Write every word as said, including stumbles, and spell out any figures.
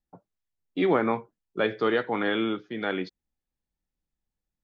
Y bueno, la historia con él finalizó